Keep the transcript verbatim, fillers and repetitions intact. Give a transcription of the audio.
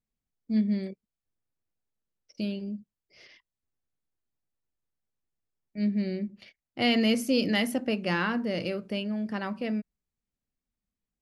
Uhum. Sim. Uhum. É, nesse nessa pegada, eu tenho um canal que é